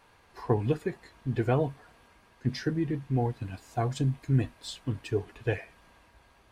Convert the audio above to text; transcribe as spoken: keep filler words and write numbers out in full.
Prolific developer, contributed more than a thousand commits until today.